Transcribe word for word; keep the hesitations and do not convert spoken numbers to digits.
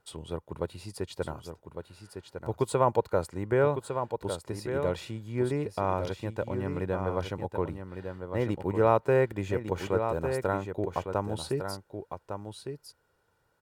z roku dva tisíce čtrnáct. Pokud se vám podcast líbil, pusťte si i další díly a řekněte o něm lidem ve vašem okolí. Nejlíp uděláte, když je pošlete na stránku Atamusic